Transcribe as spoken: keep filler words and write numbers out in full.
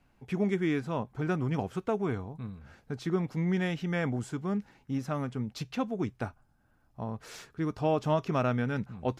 비공개 회의에서 별다른 논의가 없었다고 해요. 음. 지금 국민의힘의 모습은 이 상황을 좀 지켜보고 있다. 어, 그리고 더 정확히 말하면은 음. 어떻게